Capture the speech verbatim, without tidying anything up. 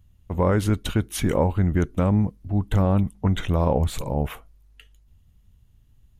Weise tritt sie auch in Vietnam, Bhutan und Laos auf.